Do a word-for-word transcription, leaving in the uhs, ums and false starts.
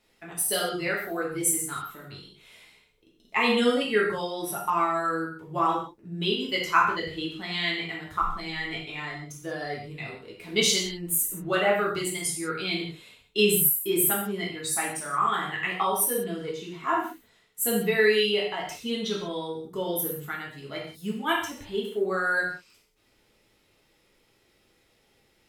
So therefore, this is not for me. I know that your goals are, while maybe the top of the pay plan and the comp plan and the, you know, commissions, whatever business you're in is, is something that your sights are on. I also know that you have some very uh, tangible goals in front of you. Like, you want to pay for